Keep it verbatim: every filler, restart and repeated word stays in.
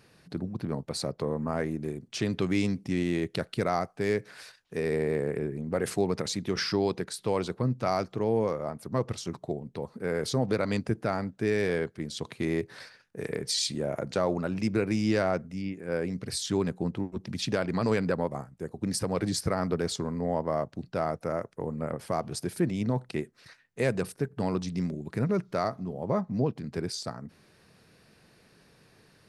tenuti, abbiamo passato ormai le centoventi chiacchierate eh, in varie forme tra siti show, tech stories e quant'altro, anzi ormai ho perso il conto, eh, sono veramente tante, penso che eh, ci sia già una libreria di eh, impressioni e contenuti micidiali, ma noi andiamo avanti, ecco, quindi stiamo registrando adesso una nuova puntata con Fabio Stefanino, che è Head of Technology di Move, che in realtà nuova, molto interessante,